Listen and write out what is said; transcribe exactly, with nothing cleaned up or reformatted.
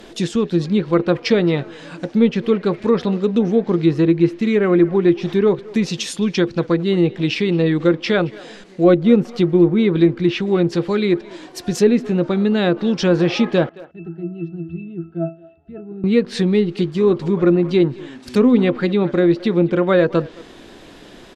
шестьсот из них вартовчане. Отмечу, только в прошлом году в округе зарегистрировали более четырёх тысяч случаев нападения клещей на югорчан. У одиннадцати был выявлен клещевой энцефалит. Специалисты напоминают, лучшая защита – это, конечно, прививка. Первую инъекцию медики делают в выбранный день. Вторую необходимо провести в интервале от